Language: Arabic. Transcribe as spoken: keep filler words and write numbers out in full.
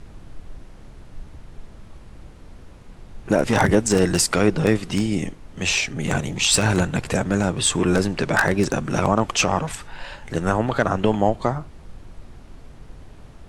لا، في حاجات زي السكاي دايف دي مش يعني مش سهلة انك تعملها بسهولة، لازم تبقى حاجز قبلها، وانا مكنتش اعرف، لان هما كان عندهم موقع